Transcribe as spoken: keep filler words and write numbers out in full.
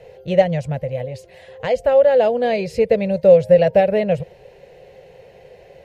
y daños materiales. A esta hora, a la una y siete minutos de la tarde, nos